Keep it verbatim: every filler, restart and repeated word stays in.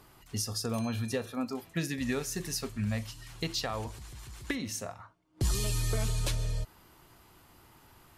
Et sur ce, bah, moi je vous dis à très bientôt pour plus de vidéos. C'était Swapul Mec et ciao, peace.